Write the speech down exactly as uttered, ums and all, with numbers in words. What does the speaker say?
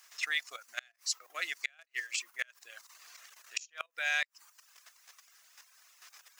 three foot max. But what you've got here is you've got the, the shell back